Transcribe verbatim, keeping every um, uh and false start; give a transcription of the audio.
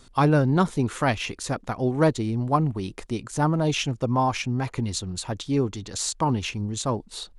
I learned nothing fresh except that already in one week the examination of the Martian mechanisms had yielded astonishing results.